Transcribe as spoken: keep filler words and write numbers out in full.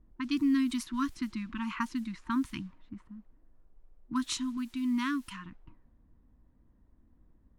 I didn't know just what to do, but I had to do something, she said. What shall we do now, Kadok?